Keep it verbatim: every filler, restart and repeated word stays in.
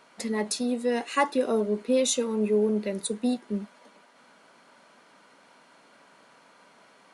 Welche Alternative hat die Europäische Union denn zu bieten?